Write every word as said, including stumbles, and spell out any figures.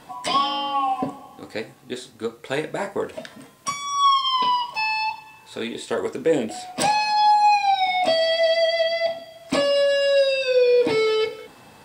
Okay, just go play it backward. So you start with the bends.